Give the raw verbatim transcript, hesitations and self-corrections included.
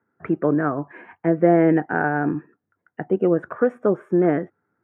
people know. And then um, I think it was Crystal Smith